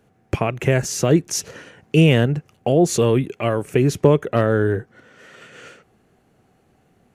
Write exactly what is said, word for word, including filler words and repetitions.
podcast sites, and also our Facebook, our